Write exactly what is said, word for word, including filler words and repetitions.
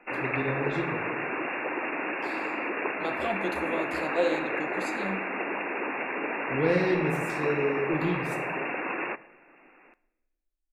C'est de la magie, quoi. Mais après, on peut trouver un travail à l'époque aussi. Hein. Ouais, mais ce serait horrible ça.